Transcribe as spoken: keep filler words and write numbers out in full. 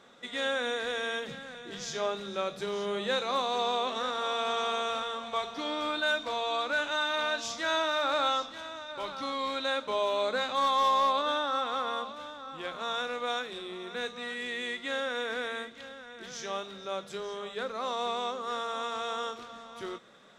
ایشالله توی راهم با کوله بار عشقم، با کوله بار آهم یه اربعین دیگه ایشالله توی راهم.